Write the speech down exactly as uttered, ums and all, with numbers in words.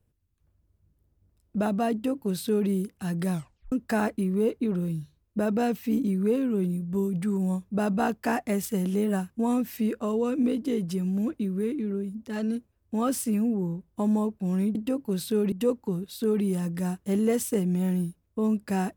Bàbá jókòó sórí àga, wọ́n ń ka ìwé ìròyìn. Bàbá fi ìwé ìròyìn bo ojú wọn. Bàbá ká ẹsẹ̀ léra, wọ́n ń fi ọwọ́ méjèèjì mú ìwé ìròyìn dání, wọ́n sì ń wò ó. Ọmọkùnrin jókòó sórí jókòó sórí àga ẹlẹ́sẹ̀ mẹ́rin, ó ń ka